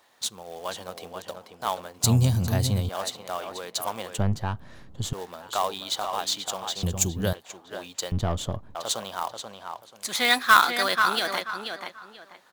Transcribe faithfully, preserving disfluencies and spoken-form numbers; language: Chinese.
什么我完全都听不懂。那我们今天很开心的邀请到一位这方面的专家，就是我们高一消化系中心的主任吴怡珍教授。教授你好，教授你好，主持人好，各位朋友，各位朋友，各位朋友。